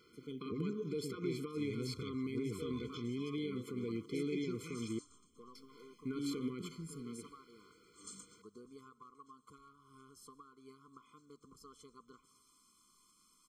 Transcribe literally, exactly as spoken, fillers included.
But the established value has come mainly from the community and from the utility and from the not so much.